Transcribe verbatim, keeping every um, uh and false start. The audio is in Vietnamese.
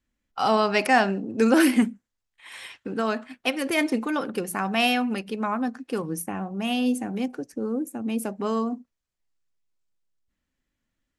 Ờ, với cả đúng rồi. Đúng rồi, em sẽ thích ăn trứng cút lộn kiểu xào me không? Mấy cái món mà cứ kiểu xào me, xào me các thứ, xào me xào bơ.